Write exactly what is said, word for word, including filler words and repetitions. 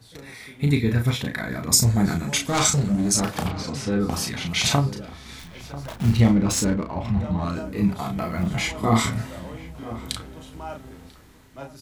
Integrierter Verstecker, ja, das nochmal in anderen Sprachen. Und wie gesagt, das ist dasselbe, was hier schon stand. Und hier haben wir dasselbe auch nochmal in anderen Sprachen.